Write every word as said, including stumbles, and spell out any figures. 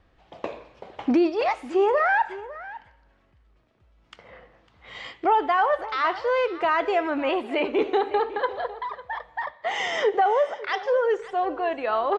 Did you see that? Bro, that was actually goddamn amazing. That was actually so good, yo.